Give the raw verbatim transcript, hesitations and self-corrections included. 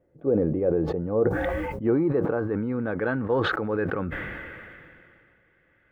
en el día del Señor, y oí detrás de mí una gran voz como de trompeta.